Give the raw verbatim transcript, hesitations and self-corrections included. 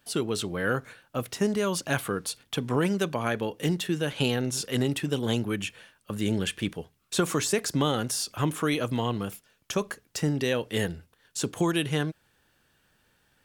also was aware of Tyndale's efforts to bring the Bible into the hands and into the language of the English people. So for six months, Humphrey of Monmouth took Tyndale in, supported him,